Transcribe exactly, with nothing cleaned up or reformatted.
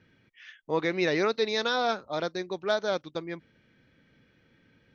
Como que mira, yo no tenía nada, ahora tengo plata, tú también